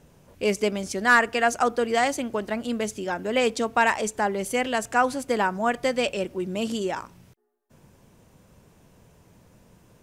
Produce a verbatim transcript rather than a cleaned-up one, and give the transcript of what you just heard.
Es de mencionar que las autoridades se encuentran investigando el hecho para establecer las causas de la muerte de Erwin Mejía.